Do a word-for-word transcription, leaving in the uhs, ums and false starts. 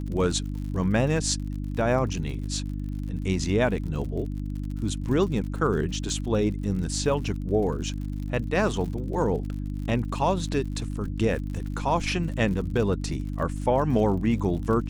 was Romanus Diogenes, an Asiatic noble whose brilliant courage displayed in the Seljuk Wars had dazzled the world and caused it to forget that caution and ability are far more regal virtues